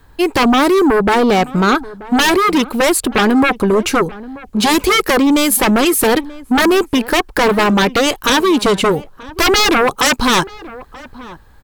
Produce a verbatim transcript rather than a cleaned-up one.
તમારી મોબાઈલ એપમાં મારી રિક્વેસ્ટ પણ મોકલું છું, જેથી કરીને સમયસર મને પિકઅપ કરવા માટે આવી જજો. તમારો આભાર.